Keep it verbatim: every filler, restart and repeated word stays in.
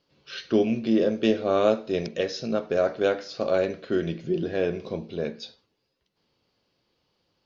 Stumm GmbH den Essener Bergwerksverein König Wilhelm komplett.